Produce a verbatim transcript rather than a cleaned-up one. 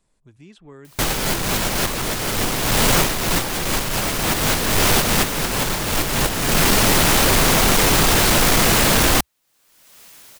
With these words,